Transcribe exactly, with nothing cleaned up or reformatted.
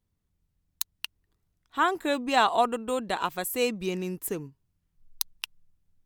Hankra bi a ɔdodow da afasɛe abien ntam.